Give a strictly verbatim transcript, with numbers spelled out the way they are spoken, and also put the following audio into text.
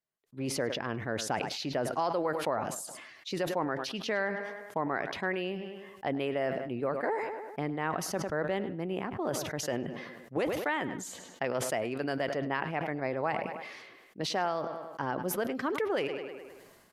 research on her site. She does all the work for us. She's a former teacher, former attorney, a native New Yorker, and now a suburban Minneapolis person with friends, I will say, even though that did not happen right away. Michelle uh, was living comfortably